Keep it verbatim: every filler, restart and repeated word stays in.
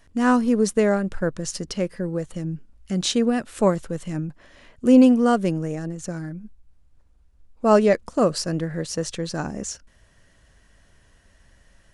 Now he was there on purpose to take her with him, and she went forth with him, leaning lovingly on his arm, while yet close under her sister's eyes.